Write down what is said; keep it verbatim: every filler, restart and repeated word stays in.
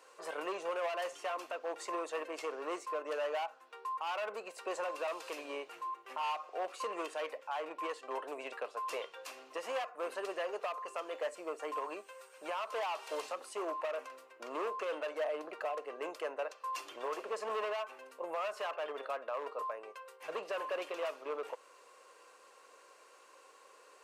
Release होने वाला है शाम तक, ऑफिशियल वेबसाइट पे इसे रिलीज कर दिया जाएगा। आरआरबी की स्पेशल एग्जाम के लिए आप official website I B P S dot in visit कर सकते हैं। जैसे ही आप वेबसाइट पे जाएंगे तो आपके सामने एक ऐसी वेबसाइट होगी, यहाँ पे आपको सबसे ऊपर न्यू के अंदर या एडमिट कार्ड के लिंक के अंदर नोटिफिकेशन मिलेगा और वहां से आप एडमिट कार्ड डाउनलोड कर पाएंगे। अधिक जानकारी के लिए आप वीडियो में